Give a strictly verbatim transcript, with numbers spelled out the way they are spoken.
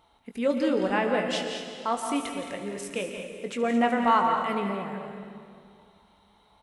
If you'll do what I wish, I'll see to it that you escape, that you are never bothered any more.